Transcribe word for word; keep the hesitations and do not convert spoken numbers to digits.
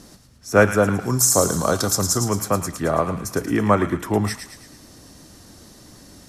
Seit seinem Unfall im Alter von fünfundzwanzig Jahren ist der ehemalige Turmspringer